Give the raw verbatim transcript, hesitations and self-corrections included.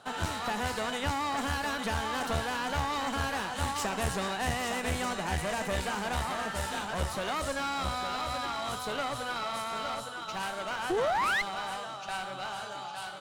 ته دنیا حرم جنت و لعلا حرم شب زوئه میاد حضرت زهرا اطلبنا اطلبنا کربلا کربلا